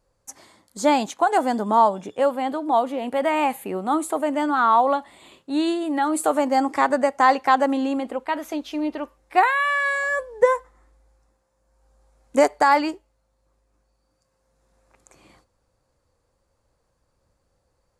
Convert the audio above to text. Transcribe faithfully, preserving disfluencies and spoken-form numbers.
Gente, quando eu vendo molde, eu vendo o molde em P D F. Eu não estou vendendo a aula e não estou vendendo cada detalhe, cada milímetro, cada centímetro, cada detalhe.